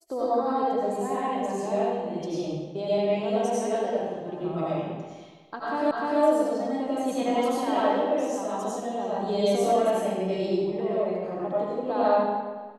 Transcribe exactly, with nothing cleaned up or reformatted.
Tu acabo de aterrizar en la ciudad de Medellín. Bienvenido a la ciudad de la primavera. Acá casualmente sí tenemos horario, pero estamos sobre las diez horas en vehículo de carga particular